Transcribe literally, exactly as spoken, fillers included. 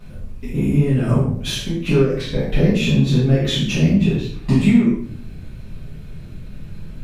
you know, speak your expectations and make some changes. Did you